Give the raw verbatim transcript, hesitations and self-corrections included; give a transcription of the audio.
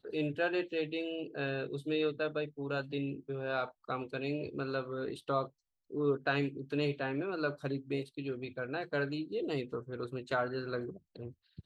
तो intraday trading उसमें ये होता है भाई, पूरा दिन जो है आप काम करेंगे, मतलब स्टॉक टाइम उतने ही टाइम में मतलब खरीद बेच के जो भी करना है कर दीजिए, नहीं तो फिर उसमें चार्जेस लग जाते हैं।